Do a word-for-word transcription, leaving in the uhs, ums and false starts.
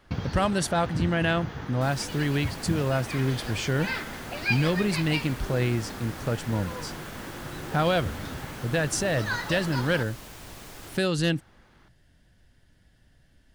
The problem with this Falcon team right now, in the last three weeks, two of the last three weeks for sure, nobody's making plays in clutch moments. However, with that said, Desmond Ridder fills in